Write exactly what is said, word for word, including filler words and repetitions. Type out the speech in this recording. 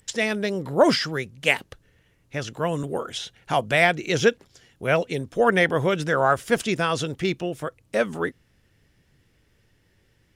standing grocery gap has grown worse. How bad is it? Well, in poor neighborhoods, there are fifty thousand people for every